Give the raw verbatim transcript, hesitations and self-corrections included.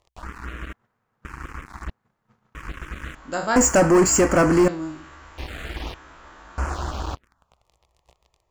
Давай с тобой все проблемы